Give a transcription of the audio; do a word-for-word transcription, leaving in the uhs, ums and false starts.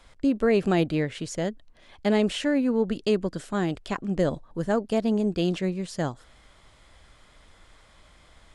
"Be brave, my dear," she said, "and I'm sure you will be able to find Cap'n Bill without getting in danger yourself."